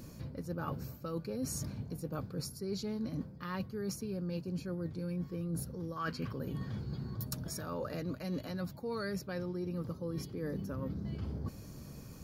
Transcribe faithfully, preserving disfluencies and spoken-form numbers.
It's about focus. It's about precision and accuracy and making sure we're doing things logically. So, and, and, and of course, by the leading of the Holy Spirit. So